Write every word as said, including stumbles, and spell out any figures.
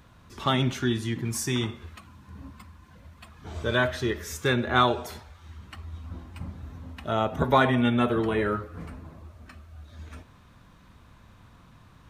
pine trees you can see that actually extend out, uh, providing another layer.